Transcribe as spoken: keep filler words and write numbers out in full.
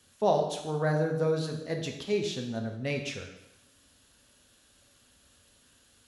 faults were rather those of education than of nature.